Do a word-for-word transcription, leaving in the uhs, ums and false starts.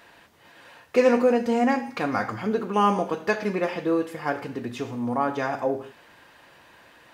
كذا نكون انتهينا. كان معكم حمد قبلان، موقع التقني بلا حدود. في حال كنت بتشوف المراجعة أو